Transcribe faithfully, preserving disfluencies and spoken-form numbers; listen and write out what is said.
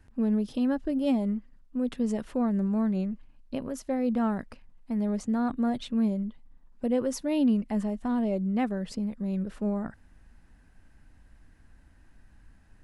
When we came up again, which was at four in the morning, it was very dark, and there was not much wind, but it was raining as I thought I had never seen it rain before.